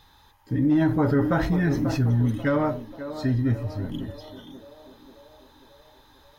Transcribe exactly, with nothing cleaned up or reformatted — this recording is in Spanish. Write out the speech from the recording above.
Tenía cuatro páginas y se publicaba seis veces al mes.